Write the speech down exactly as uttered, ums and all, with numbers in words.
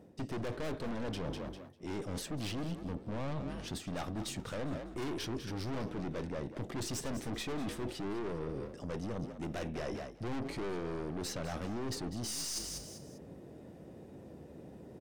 Si tu es d'accord avec ton manager. Et ensuite, Gilles, donc moi, je suis l'arbitre suprême et je, je joue un peu les bad guys. Pour que le système fonctionne, il faut qu'il y ait, euh, on va dire, des bad guys. Donc, euh, le salarié se dit...